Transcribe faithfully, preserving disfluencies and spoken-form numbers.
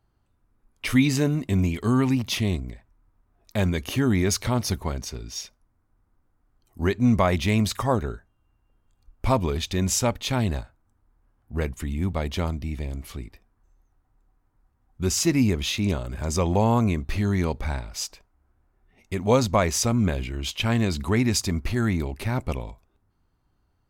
Treason in the Early Qing and the Curious Consequences. Written by James Carter. Published in SupChina. Read for you by John D. Van Fleet. The city of Xi'an has a long imperial past. It was by some measures China's greatest imperial capital.